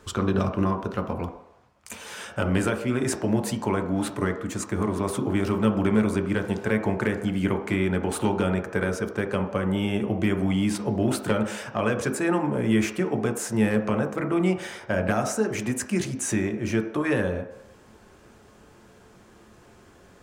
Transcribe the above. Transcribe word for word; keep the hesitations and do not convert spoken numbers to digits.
z kandidátu na Petra Pavla. My za chvíli i s pomocí kolegů z projektu Českého rozhlasu Ověřovna budeme rozebírat některé konkrétní výroky nebo slogany, které se v té kampani objevují z obou stran, ale přece jenom ještě obecně, pane Tvrdoni, dá se vždycky říci, že to je